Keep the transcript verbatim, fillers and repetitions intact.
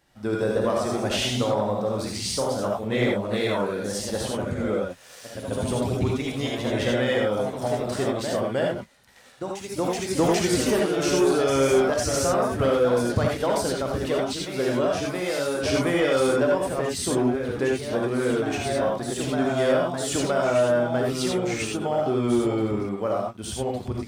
d'avoir zéro machine dans, dans nos existences, alors qu'on est, on est dans la civilisation la plus, euh, la plus anthropotechnique qu'on ait jamais euh, rencontrée dans l'histoire humaine. Donc je vais, donc, je vais, donc, je vais essayer quelque chose euh, d'assez simple, euh, c'est pas évident, ça va être un peu chaotique, vous allez voir. Je vais, euh, je vais euh, d'abord faire un petit solo, peut-être qui va durer des choses sur une demi-heure, sur ma, ma vision justement de, voilà, de ce monde anthropotechnique.